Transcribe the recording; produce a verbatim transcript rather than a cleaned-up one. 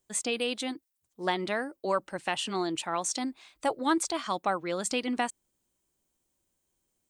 estate agent, lender, or professional in Charleston that wants to help our real estate investors